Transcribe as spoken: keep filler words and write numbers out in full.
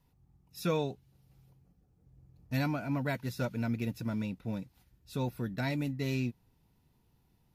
So, and I'm, I'm going to wrap this up and I'm going to get into my main point. So for Diamond Dave,